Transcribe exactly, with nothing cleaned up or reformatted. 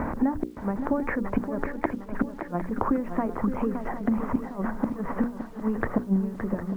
Nothing. My four trips to Europe like a queer sights and tastes and smells just weeks and years ago.